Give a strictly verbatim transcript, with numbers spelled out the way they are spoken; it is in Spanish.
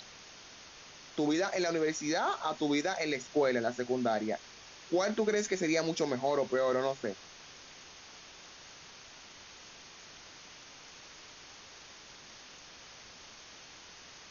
tu vida en la universidad a tu vida en la escuela, en la secundaria, ¿cuál tú crees que sería mucho mejor o peor, o no sé?